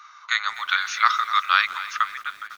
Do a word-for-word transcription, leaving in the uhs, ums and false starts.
Gängermodell flachere Neigung vermieden.